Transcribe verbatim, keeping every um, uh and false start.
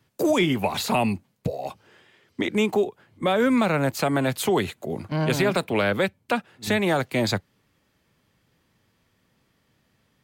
kuiva samppoo. Niin kuin mä ymmärrän, että sä menet suihkuun mm. ja sieltä tulee vettä. Sen jälkeen sä